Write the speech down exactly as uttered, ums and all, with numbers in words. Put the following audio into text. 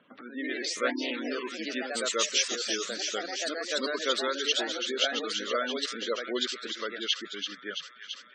Предъявили ранее меру кредитной карточку средств. Мы показали, что успешно развиваемость мегаполиса при поддержке президента.